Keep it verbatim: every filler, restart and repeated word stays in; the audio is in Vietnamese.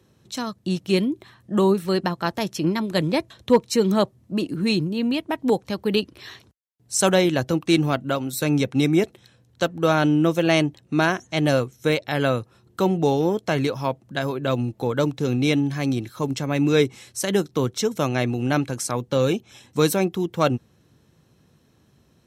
cho ý kiến đối với báo cáo tài chính năm gần nhất thuộc trường hợp bị hủy niêm yết bắt buộc theo quy định. Sau đây là thông tin hoạt động doanh nghiệp niêm yết. Tập đoàn Novaland mã en vê lờ công bố tài liệu họp Đại hội đồng Cổ đông thường niên hai không hai không sẽ được tổ chức vào ngày năm tháng sáu tới với doanh thu thuần